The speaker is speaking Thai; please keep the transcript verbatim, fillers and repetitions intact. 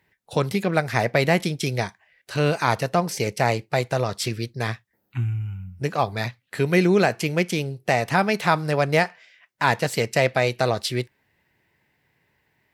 คนที่กำลังหายไปได้จริงๆอ่ะเธออาจจะต้องเสียใจไปตลอดชีวิตนะนึกออกไหมคือไม่รู้แหละจริงไม่จริงแต่ถ้าไม่ทำในวันเนี้ยอาจจะเสียใจไปตลอดชีวิต